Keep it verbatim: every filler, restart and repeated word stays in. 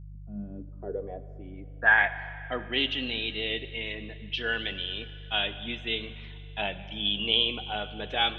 uh, cartomancy that originated in Germany uh, using uh, the name of Madame